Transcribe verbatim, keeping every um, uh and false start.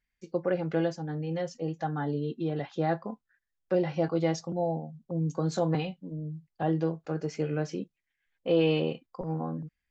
tipo, por ejemplo, la zona andina es el tamal y, y el ajiaco. Pues el ajiaco ya es como un consomé, un caldo, por decirlo así, eh, con